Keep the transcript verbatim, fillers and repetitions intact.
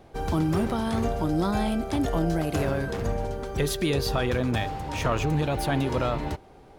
On mobile, online and on radio. S B S հայերենն է, շարժուն հեռացայինի վրա